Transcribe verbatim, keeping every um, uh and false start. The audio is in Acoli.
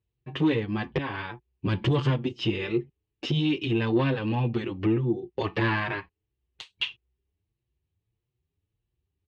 Twero matar matwaka abicel tye i lawala ma obedo blue otara.